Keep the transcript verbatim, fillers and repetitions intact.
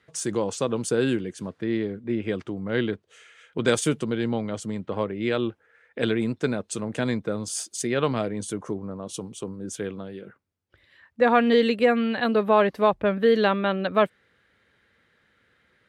i Gaza. De säger ju liksom att det är, det är helt omöjligt. Och dessutom är det många som inte har el eller internet, så de kan inte ens se de här instruktionerna som, som israelerna ger. Det har nyligen ändå varit vapenvila, men varför?